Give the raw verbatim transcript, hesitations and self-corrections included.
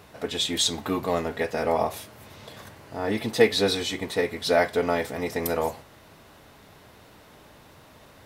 but just use some Goo Gone to get that off. Uh, you can take scissors, you can take X-Acto knife, anything that'll